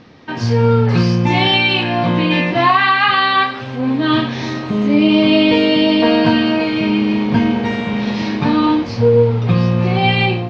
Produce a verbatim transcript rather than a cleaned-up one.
Tuesday you'll be back for my thing. On Tuesday